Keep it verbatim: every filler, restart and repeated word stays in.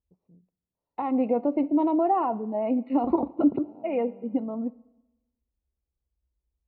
Ah, amiga, eu tô sempre com meu namorado, né? Então, não sei, assim, eu não me